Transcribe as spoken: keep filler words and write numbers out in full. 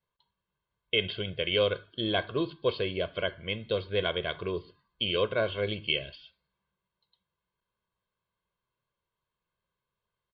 En su interior, la cruz poseía fragmentos de la Veracruz y otras reliquias.